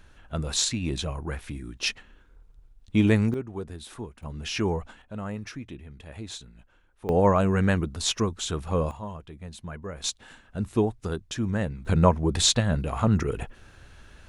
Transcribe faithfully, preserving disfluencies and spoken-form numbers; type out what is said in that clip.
and the sea is our refuge." He lingered with his foot on the shore, and I entreated him to hasten, for I remembered the strokes of her heart against my breast, and thought that two men cannot withstand a hundred.